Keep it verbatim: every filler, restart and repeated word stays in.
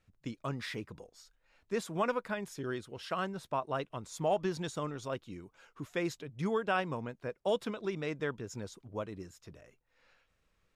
The Unshakables. This one-of-a-kind series will shine the spotlight on small business owners like you who faced a do-or-die moment that ultimately made their business what it is today.